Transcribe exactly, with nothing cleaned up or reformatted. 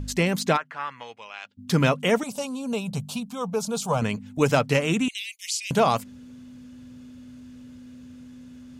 Stamps dot com mobile app to mail everything you need to keep your business running with up to eighty-nine percent off.